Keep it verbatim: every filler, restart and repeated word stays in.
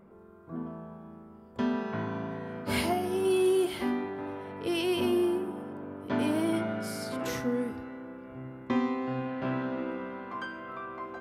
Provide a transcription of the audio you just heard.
Hey, it's true.